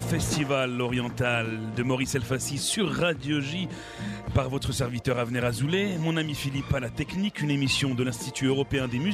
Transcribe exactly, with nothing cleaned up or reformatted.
Festival oriental de Maurice Elfassi sur Radio J par votre serviteur Avner Azoulay, mon ami Philippe à la technique, une émission de l'Institut européen des musiques.